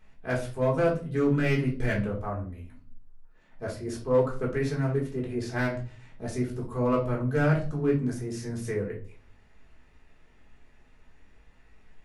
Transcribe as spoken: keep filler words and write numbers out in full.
As for that, you may depend upon me." As he spoke, the prisoner lifted his hand as if to call upon God to witness his sincerity.